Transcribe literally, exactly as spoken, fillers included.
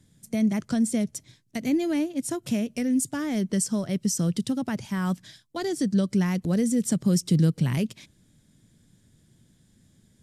then that concept. But anyway, it's okay. It inspired this whole episode to talk about health. What does it look like? What is it supposed to look like?